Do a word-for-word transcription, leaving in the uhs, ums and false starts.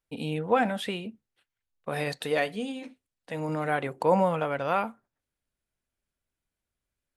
Y bueno, sí, pues estoy allí, tengo un horario cómodo, la verdad.